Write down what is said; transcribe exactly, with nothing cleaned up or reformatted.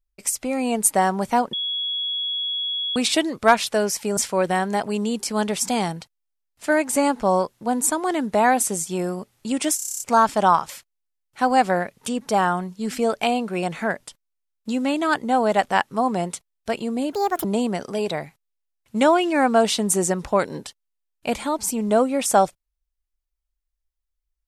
experience them without. We shouldn't brush those feelings for them that we need to understand. For example, when someone embarrasses you, you just laugh it off. However, deep down, you feel angry and hurt. You may not know it at that moment, but you may be able to name it later. Knowing your emotions is important. It helps you know yourself.